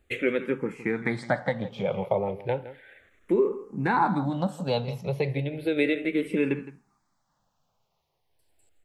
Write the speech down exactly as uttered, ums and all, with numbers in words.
beş kilometre koşuyor, beş dakika geçiyor ama falan filan. Bu ne abi, bu nasıl yani? Biz mesela günümüzü verimli geçirelim.